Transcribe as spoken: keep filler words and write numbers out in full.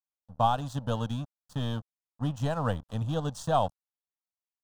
body's ability to regenerate and heal itself.